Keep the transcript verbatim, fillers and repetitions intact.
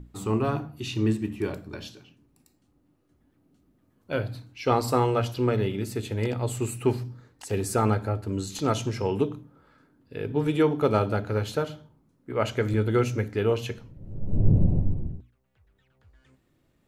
sonra işimiz bitiyor arkadaşlar. Evet, şu an sanallaştırma ile ilgili seçeneği Asus TUF serisi anakartımız için açmış olduk. Bu video bu kadardı arkadaşlar. Bir başka videoda görüşmek dileğiyle, hoşçakalın.